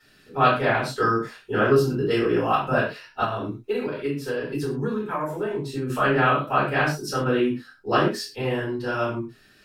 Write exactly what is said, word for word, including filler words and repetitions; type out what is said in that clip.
podcast or, you know, I listen to The Daily a lot. But um, anyway, it's a it's a really powerful thing to find out a podcast that somebody likes and um,